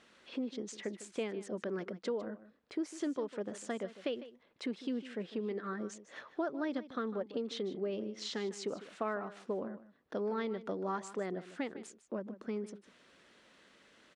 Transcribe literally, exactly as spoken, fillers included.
Hinges turned stands open like a door, too simple for the sight of faith, too huge for human eyes. What light upon what ancient ways shines to a far-off floor, the line of the lost land of France, or the plains of